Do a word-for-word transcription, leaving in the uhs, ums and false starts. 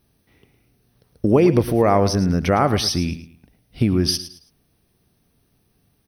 way before I was in the driver's seat, he was